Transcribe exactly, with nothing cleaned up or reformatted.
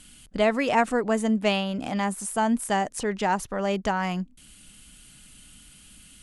But every effort was in vain, and as the sun set, Sir Jasper lay dying.